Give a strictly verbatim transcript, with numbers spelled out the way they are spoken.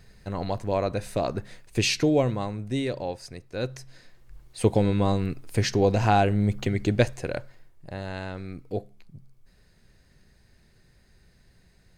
om att vara deffad. Förstår man det avsnittet så kommer man förstå det här mycket, mycket bättre. Um, och